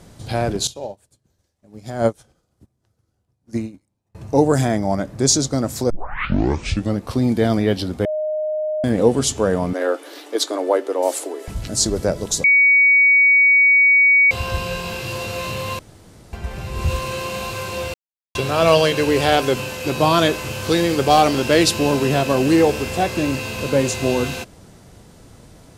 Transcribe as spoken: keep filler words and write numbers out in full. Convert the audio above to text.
pad is soft and we have the overhang on it, this is going to flip. You're going to clean down the edge of the base. Any overspray on there, it's going to wipe it off for you. Let's see what that looks like. So not only do we have the, the bonnet cleaning the bottom of the baseboard, we have our wheel protecting the baseboard.